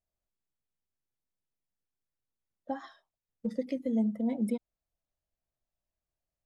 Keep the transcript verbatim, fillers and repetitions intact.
صح. وفكرة الانتماء دي